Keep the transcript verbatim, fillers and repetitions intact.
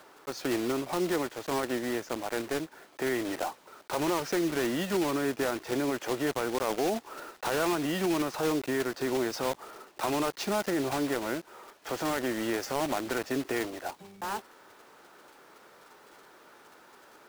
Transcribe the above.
할 수 있는 환경을 조성하기 위해서 마련된 대회입니다. 다문화 학생들의 이중 언어에 대한 재능을 조기에 발굴하고 다양한 이중 언어 사용 기회를 제공해서 다문화 친화적인 환경을 조성하기 위해서 만들어진 대회입니다.